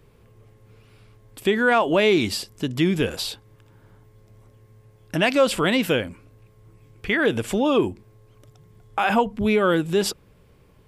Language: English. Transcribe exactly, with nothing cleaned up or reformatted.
Figure out ways to do this. And that goes for anything. Period. The flu. I hope we are this